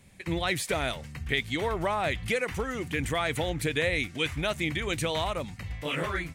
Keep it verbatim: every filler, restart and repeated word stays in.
Lifestyle. Pick your ride, get approved, and drive home today with nothing due until autumn. But hurry,